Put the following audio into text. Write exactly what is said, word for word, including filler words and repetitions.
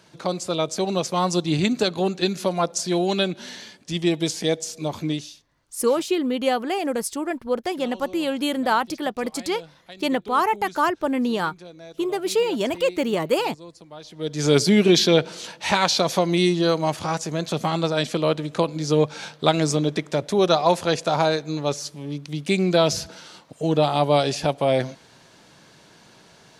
Konstellation. Das waren so die Hintergrundinformationen, die wir bis jetzt noch nicht. Social மீடியாவில் என்னோட student ஒருத்தன் என்னை பத்தி எழுதியிருந்த ஆர்டிக்கலை படிச்சுட்டு என்னை பாராட்ட கால் பண்ணனியா? இந்த விஷயம் எனக்கே தெரியாதே. Zum Beispiel über diese syrische Herrscherfamilie. Man fragt sich, Mensch, was waren das eigentlich für Leute? Wie konnten die so lange so eine Diktatur da aufrechterhalten? Was, wie, wie ging das? Oder aber ich habe bei